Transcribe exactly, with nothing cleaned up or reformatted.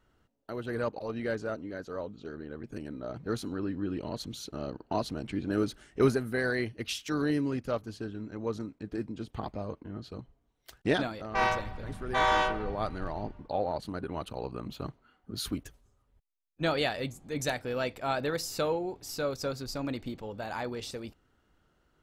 I wish I could help all of you guys out, and you guys are all deserving and everything. And uh, there were some really, really awesome, uh, awesome entries, and it was it was a very extremely tough decision. It wasn't, it didn't just pop out, you know. So, yeah. No, yeah, uh, exactly. Thanks for the entries. There were a lot, and they were all all awesome. I did watch all of them, so it was sweet. No, yeah, ex exactly. Like uh, there were so so so so so many people that I wish that we